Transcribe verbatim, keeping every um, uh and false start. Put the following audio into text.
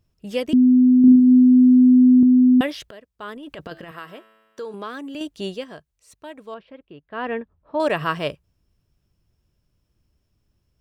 यदि फर्श पर पानी टपक रहा है तो मान लें कि यह स्पड वॉशर के कारण हो रहा है।